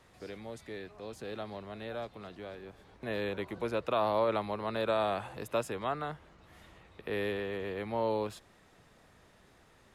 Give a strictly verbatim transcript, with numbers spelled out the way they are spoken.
Esperemos que todo se dé de la mejor manera con la ayuda de Dios. El equipo se ha trabajado de la mejor manera esta semana. Eh, hemos